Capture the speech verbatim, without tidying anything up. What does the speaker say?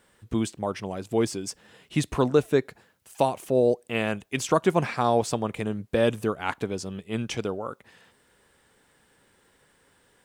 boost marginalized voices. He's prolific, thoughtful, and instructive on how someone can embed their activism into their work.